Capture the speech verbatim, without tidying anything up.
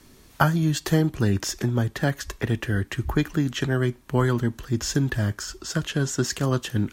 I use templates in my text editor to quickly generate boilerplate syntax, such as the skeleton